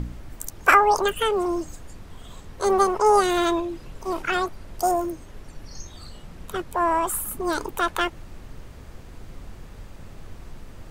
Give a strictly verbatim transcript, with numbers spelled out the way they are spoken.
Pauwi na kami. And then, ayan, yung arte. Tapos, yan, itatap